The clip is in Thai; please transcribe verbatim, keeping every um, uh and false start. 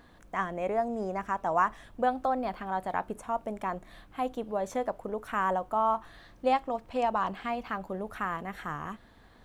ในเรื่องนี้นะคะแต่ว่าเบื้องต้นเนี่ยทางเราจะรับผิดชอบเป็นการให้กิฟต์วอเชอร์กับคุณลูกค้าแล้วก็เรียกรถพยาบาลให้ทางคุณลูกค้านะคะ